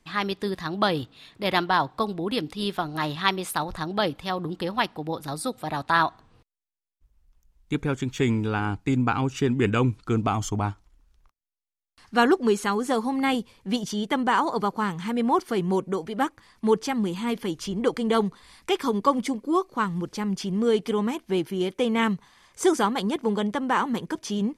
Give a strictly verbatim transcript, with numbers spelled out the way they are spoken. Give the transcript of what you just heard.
hai mươi tư tháng bảy để đảm bảo công bố điểm thi vào ngày hai mươi sáu tháng bảy theo đúng kế hoạch của Bộ Giáo dục và Đào tạo. Tiếp theo chương trình là tin bão trên Biển Đông, cơn bão số ba. Vào lúc mười sáu giờ hôm nay, vị trí tâm bão ở vào khoảng hai mươi mốt phẩy một độ Vĩ Bắc, một trăm mười hai phẩy chín độ Kinh Đông, cách Hồng Kông, Trung Quốc khoảng một trăm chín mươi ki lô mét về phía Tây Nam. Sức gió mạnh nhất vùng gần tâm bão mạnh cấp chín,